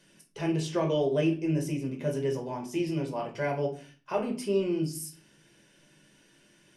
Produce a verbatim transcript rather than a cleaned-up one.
tend to struggle late in the season because it is a long season. There's a lot of travel. How do teams